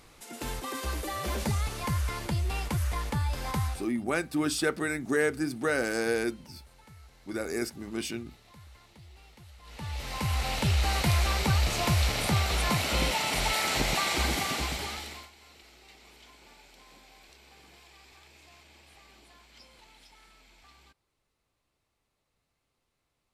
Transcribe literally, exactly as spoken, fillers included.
So he went to a shepherd and grabbed his bread without asking permission.